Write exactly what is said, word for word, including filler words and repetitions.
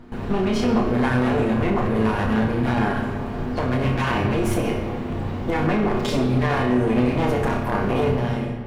มันไม่ใช่หมดเวลาแล้วหรือยังไม่หมดเวลานะนิน่าแต่มันยังถ่ายไม่เสร็จยังไม่หมดคิวนิน่าเลยนิน่าจะกลับก่อนได้ยังไง